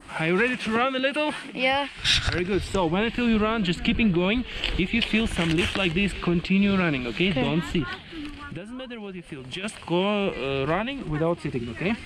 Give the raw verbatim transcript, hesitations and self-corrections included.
Are you ready to run a little? Yeah. Very good. So when I tell you run, just keep going. If you feel some lift like this, continue running, okay? okay. Don't sit. Doesn't matter what you feel, just go uh, running without sitting, okay?